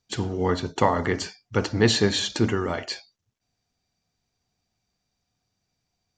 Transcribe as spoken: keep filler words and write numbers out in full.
toward the target but misses to the right.